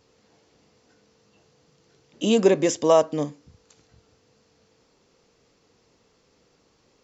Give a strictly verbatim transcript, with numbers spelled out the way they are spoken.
игры бесплатно